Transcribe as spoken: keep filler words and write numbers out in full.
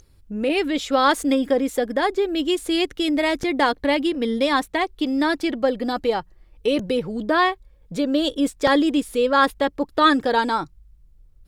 में विश्वास नेईं करी सकदा जे मिगी सेह्त केंदरै च डाक्टरै गी मिलने आस्तै किन्ना चिर बलगना पेआ! एह् बेहूदा ऐ जे में इस चाल्ली दी सेवा आस्तै भुगतान करा ना आं।